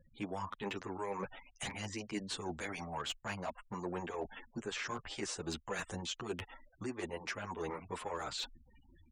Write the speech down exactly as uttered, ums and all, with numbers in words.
He walked into the room, and as he did so, Barrymore sprang up from the window with a sharp hiss of his breath and stood, livid and trembling, before us.